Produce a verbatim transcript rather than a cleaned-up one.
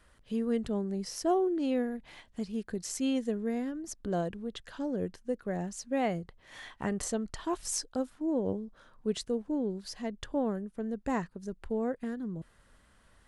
He went only so near that he could see the ram's blood which colored the grass red, and some tufts of wool which the wolves had torn from the back of the poor animal.